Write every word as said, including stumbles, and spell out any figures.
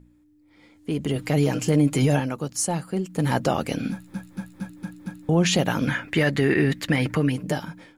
Vi brukar egentligen inte göra något särskilt den här dagen. År sedan bjöd du ut mig på middag